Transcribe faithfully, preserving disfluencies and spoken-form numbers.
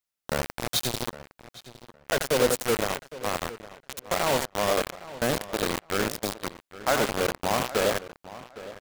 So let's go down. Uh, trials are thankfully very simple. I just read mantra.